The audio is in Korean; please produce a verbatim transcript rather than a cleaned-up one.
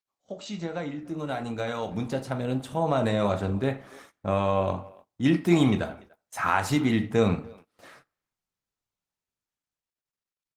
혹시 제가 일 등은 아닌가요? 문자 참여는 처음 하네요 하셨는데 어, 일 등입니다. 사십일 등.